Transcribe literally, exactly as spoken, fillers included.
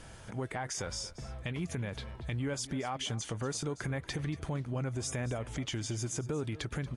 network access, and Ethernet, and U S B options for versatile connectivity. Point one of the standout features is its ability to print